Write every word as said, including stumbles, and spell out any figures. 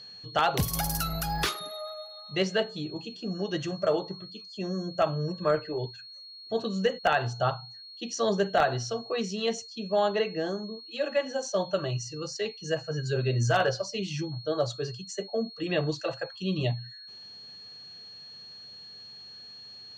resultado desse daqui. O que que muda de um para outro e por que que um tá muito maior que o outro? Ponto dos detalhes, tá? O que que são os detalhes? São coisinhas que vão agregando e organização também. Se você quiser fazer desorganizado, é só você ir juntando as coisas aqui que você comprime a música, ela fica pequenininha.